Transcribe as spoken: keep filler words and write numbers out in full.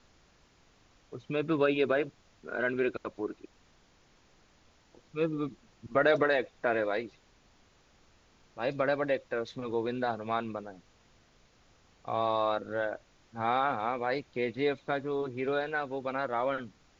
उसमें भी वही है भाई, रणबीर कपूर की। उसमें भी बड़े बड़े एक्टर है भाई। भाई बड़े बड़े एक्टर, उसमें गोविंदा हनुमान बना है। और हाँ हाँ भाई, केजीएफ का जो हीरो है ना, वो बना रावण।